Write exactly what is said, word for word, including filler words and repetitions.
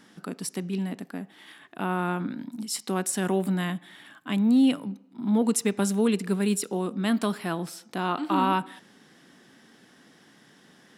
какая-то стабильная такая э, ситуация, ровная, они могут себе позволить говорить о mental health, да, mm-hmm. о